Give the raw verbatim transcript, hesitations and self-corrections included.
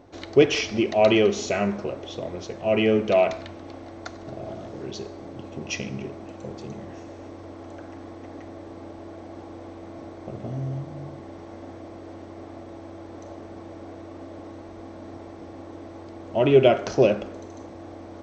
which the audio sound clip. So I'm going to say audio dot, uh, where is it? You can change it. Oh, it's in here. Audio dot clip.